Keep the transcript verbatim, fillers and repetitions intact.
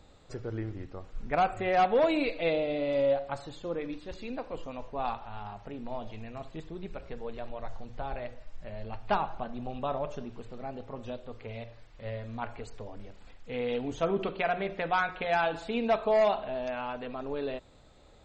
Grazie per l'invito. Grazie a voi, eh, assessore e vice sindaco, sono qua eh, primo oggi nei nostri studi perché vogliamo raccontare eh, la tappa di Monbaroccio di questo grande progetto che è eh, Marche Storie. Eh, un saluto chiaramente va anche al sindaco, eh, ad Emanuele